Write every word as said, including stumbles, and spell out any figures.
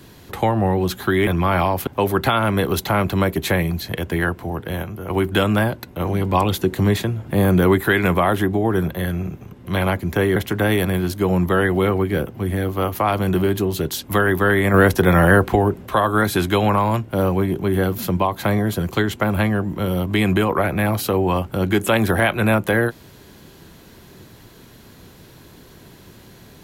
Tormore was created in my office. Over time, it was time to make a change at the airport, and uh, we've done that. Uh, we abolished the commission, and uh, we created an advisory board, and, and man, I can tell you yesterday, and it is going very well. We got we have uh, five individuals that's very, very interested in our airport. Progress is going on. Uh, we we have some box hangars and a clear span hangar uh, being built right now, so uh, uh, good things are happening out there.